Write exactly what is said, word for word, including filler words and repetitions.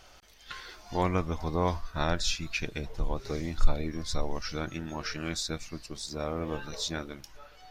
والا بخدا هرچی که اعتقاد دارین خریدیم سوار شدن این ماشینای صفر و جست و ضرر بازرسی نداریم